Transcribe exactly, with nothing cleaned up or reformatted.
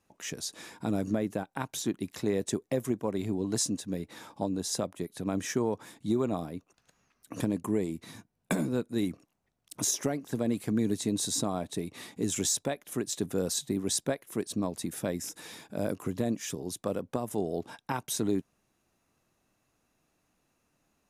And I've made that absolutely clear to everybody who will listen to me on this subject. And I'm sure you and I can agree that the strength of any community and society is respect for its diversity, respect for its multi-faith uh, credentials, but above all, absolute